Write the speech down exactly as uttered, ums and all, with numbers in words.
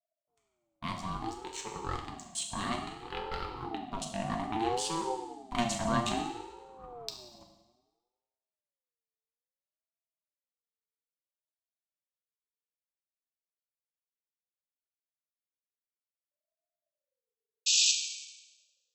Thanks for subscribe. Watch another video soon. Thanks for watching.